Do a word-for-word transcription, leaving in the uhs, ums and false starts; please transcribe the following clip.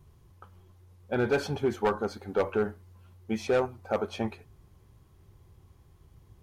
In addition to his work as a conductor, Michel Tabachnik